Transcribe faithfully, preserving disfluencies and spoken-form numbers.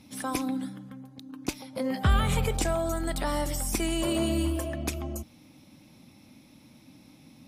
phone, and I had control in the driver's seat.